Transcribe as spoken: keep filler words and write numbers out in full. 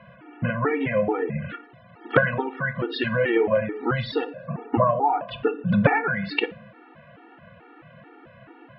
Now radio wave. Very low frequency radio wave. Reset my watch, but the batteries kept